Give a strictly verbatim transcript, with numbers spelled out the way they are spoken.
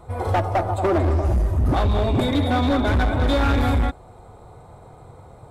तब तक छोड़ें।